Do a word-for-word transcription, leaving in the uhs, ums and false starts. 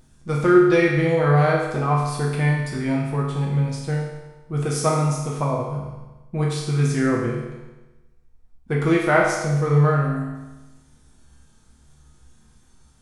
The third day being arrived, an officer came to the unfortunate minister with a summons to follow him, which the vizier obeyed. The caliph asked him for the murderer.